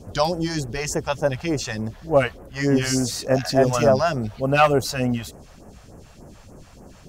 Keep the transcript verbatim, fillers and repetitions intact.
don't use basic authentication. Right. Use, use N T L M. N T L M. Well, now they're saying use